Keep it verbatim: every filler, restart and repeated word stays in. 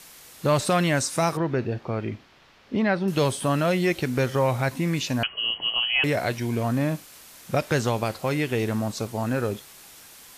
داستانی از فقر و بدهکاری. این از اون داستاناییه که به راحتی میشه نتیجه عجولانه و قضاوت‌های غیر منصفانه را